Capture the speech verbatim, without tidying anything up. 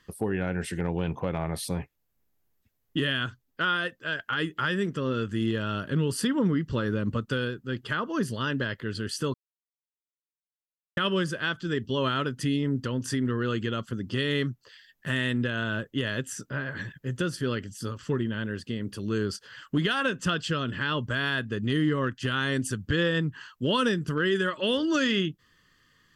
the 49ers are going to win, quite honestly. Yeah. Uh, I I think the the uh, and we'll see when we play them, but the the Cowboys linebackers are still Cowboys after they blow out a team don't seem to really get up for the game, and uh, yeah, it's uh, it does feel like it's a 49ers game to lose. We got to touch on how bad the New York Giants have been. One and three, they're only